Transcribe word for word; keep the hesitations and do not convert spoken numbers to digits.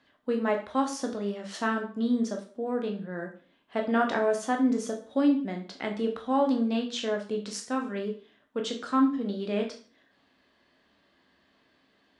We might possibly have found means of boarding her, had not our sudden disappointment and the appalling nature of the discovery which accompanied it